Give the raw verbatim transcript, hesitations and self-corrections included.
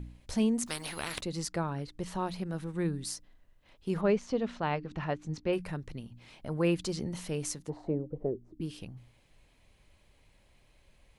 Plainsmen who acted as guide bethought him of a ruse. He hoisted a flag of the Hudson's Bay Company and waved it in the face of the Sioux without speaking.